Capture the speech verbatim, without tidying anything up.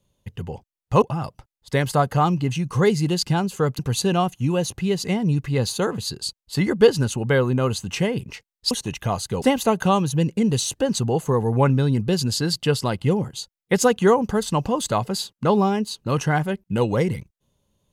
Predictable. Po up. Stamps dot com gives you crazy discounts for up to ten percent off U S P S and U P S services, so your business will barely notice the change. Postage costs go. Stamps dot com has been indispensable for over one million businesses just like yours. It's like your own personal post office. No lines, no traffic, no waiting.